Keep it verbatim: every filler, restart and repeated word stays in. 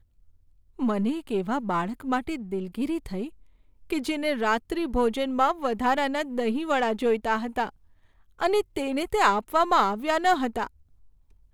મને એક એવા બાળક માટે દિલગીરી થઈ કે જેને રાત્રિભોજનમાં વધારાના દહીં વડા જોઈતા હતા અને તેને તે આપવામાં આવ્યા ન હતા.